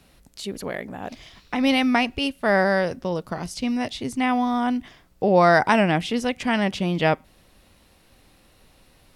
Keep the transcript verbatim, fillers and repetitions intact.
she was wearing that. I mean, it might be for the lacrosse team that she's now on, or I don't know. She's like trying to change up.